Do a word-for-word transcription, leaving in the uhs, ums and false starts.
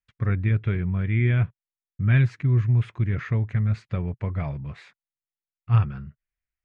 pradėtoji Marija, melski už mus, kurie šaukiamės tavo pagalbos. Amen.